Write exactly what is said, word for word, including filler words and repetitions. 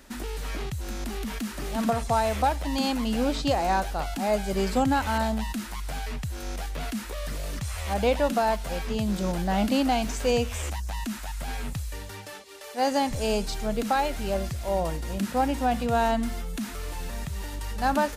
Number five. Birth name Miyushi Ayaka as Rizona Ann. Her date of birth eighteenth June nineteen ninety-six. Present age twenty-five years old in twenty twenty-one. Number